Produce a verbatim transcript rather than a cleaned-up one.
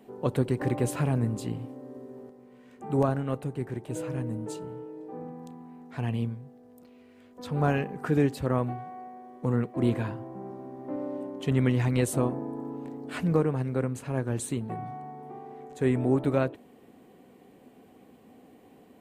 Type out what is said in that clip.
어떻게 그렇게 살았는지, 노아는 어떻게 그렇게 살았는지, 하나님, 정말 그들처럼 오늘 우리가 주님을 향해서 한 걸음 한 걸음 살아갈 수 있는 저희 모두가